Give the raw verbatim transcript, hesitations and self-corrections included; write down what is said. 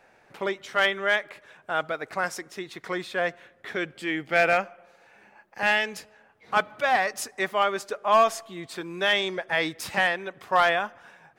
Complete train wreck, uh, but the classic teacher cliche, could do better. And I bet if I was to ask you to name a ten prayer,